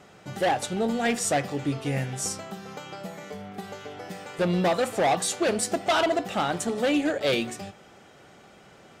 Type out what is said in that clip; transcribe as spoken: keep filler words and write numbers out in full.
That's when the life cycle begins. The mother frog swims to the bottom of the pond to lay her eggs,